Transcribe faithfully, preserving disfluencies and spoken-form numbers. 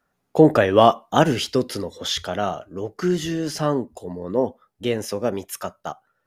今回はある一つの星からろくじゅうさんこもの元素が見つかった